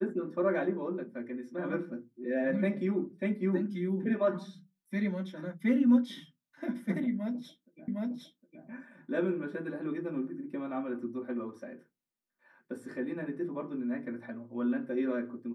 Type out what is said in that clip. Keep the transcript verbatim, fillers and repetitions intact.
لسه بتفرج عليه بقول لك، فكان اسمها اه ميرفت. ثانك يو ثانك يو ثانك يو فيري ماتش. فيري ماتش. انا فيري ماتش فيري ماتش ماتش. لا، من المشاهد الحلوه جدا، والبنت دي كمان عملت الدور حلو قوي ساعتها. بس خلينا نتفق برضه ان النهايه كانت حلوه، ولا انت ايه رايك؟ كنت